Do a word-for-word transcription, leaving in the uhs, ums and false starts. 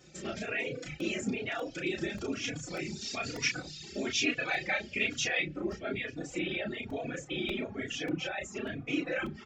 Лотерей изменял предыдущим своим подружкам. Учитывая, как крепчает дружба между Селеной Гомес и ее бывшим Джастином Бибером,